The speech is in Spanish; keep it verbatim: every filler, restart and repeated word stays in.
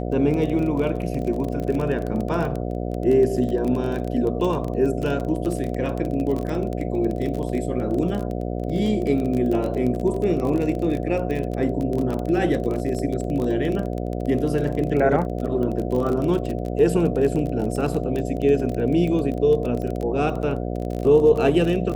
También hay un lugar que si te gusta el tema de acampar, eh, se llama Quilotoa. Es la, justo es el cráter de un volcán que con el tiempo se hizo laguna, y en la, en, justo en, a un ladito del cráter hay como una playa, por así decirlo, es como de arena, y entonces la gente claro. puede estar durante toda la noche. Eso me parece un planzazo también si quieres entre amigos y todo, para hacer fogata, todo. Ahí adentro